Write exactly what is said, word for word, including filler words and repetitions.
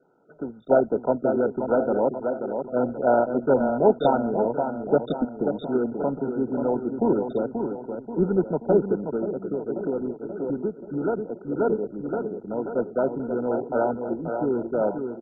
to write the complex, you have to write a lot, and uh, it's a more fun, you know, just to fix things. You're in context, you know, the pull request, even if not patient, so actually, actually, you did, you love it, you love it, you love it, you know, it's like writing, you know, around the issue is, uh,